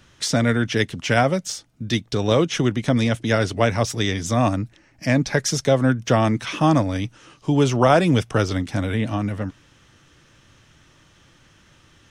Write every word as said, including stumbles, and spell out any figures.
Senator Jacob Javits, Deke DeLoach, who would become the F B I's White House liaison, and Texas Governor John Connally, who was riding with President Kennedy on November.